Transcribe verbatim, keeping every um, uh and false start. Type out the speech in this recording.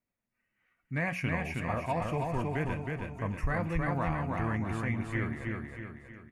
Nationals are also forbidden from traveling around during the same period.